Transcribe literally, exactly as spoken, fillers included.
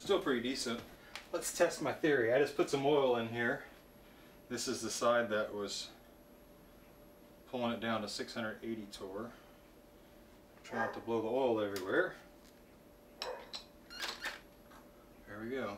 Still pretty decent. Let's test my theory. I just put some oil in here. This is the side that was pulling it down to six hundred eighty torr. Try not to blow the oil everywhere. There we go.